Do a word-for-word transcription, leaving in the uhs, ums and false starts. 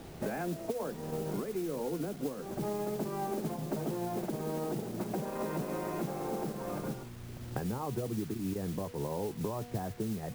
and Sports Radio Network. And now W B E N Buffalo, broadcasting at